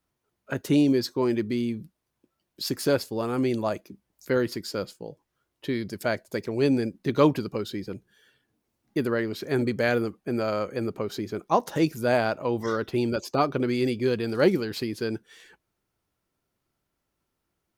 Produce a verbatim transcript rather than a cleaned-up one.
a team is going to be successful, and I mean like very successful, to the fact that they can win and to go to the postseason in the regular and be bad in the in the in the postseason. I'll take that over a team that's not going to be any good in the regular season.